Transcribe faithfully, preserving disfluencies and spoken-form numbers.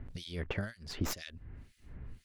"The year turns," he said.